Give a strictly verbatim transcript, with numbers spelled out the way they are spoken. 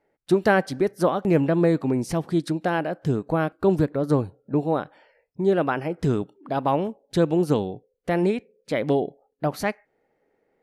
Chúng ta chỉ biết rõ niềm đam mê của mình sau khi chúng ta đã thử qua công việc đó rồi, đúng không ạ? Như là bạn hãy thử đá bóng, chơi bóng rổ, tennis, chạy bộ, đọc sách.